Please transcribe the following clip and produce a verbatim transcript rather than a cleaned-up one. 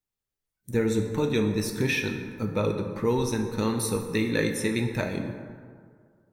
There is a podium discussion about the pros and cons of daylight saving time.